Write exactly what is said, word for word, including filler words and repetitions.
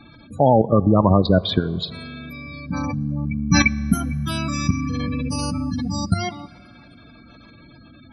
all of Yamaha's F-Series.